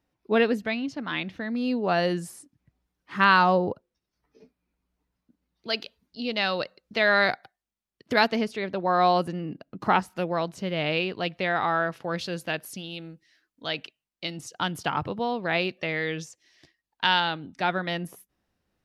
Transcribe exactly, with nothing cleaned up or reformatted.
what it was bringing to mind for me was how, like, you know, there are throughout the history of the world and across the world today, like there are forces that seem like in, unstoppable, right? There's um, governments